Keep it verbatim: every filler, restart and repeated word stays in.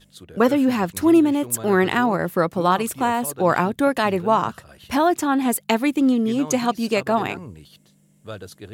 Whether you have twenty minutes or an hour for a Pilates class or outdoor guided walk, Peloton has everything you need to help you get going.